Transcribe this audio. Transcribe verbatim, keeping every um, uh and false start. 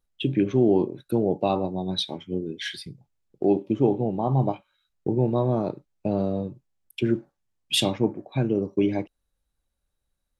就比如说我跟我爸爸妈妈小时候的事情吧，我比如说我跟我妈妈吧，我跟我妈妈，呃，就是小时候不快乐的回忆还